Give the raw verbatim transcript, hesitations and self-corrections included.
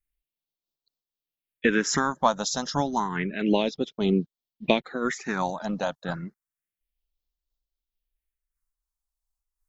It is served by the Central line and lies between Buckhurst Hill and Debden.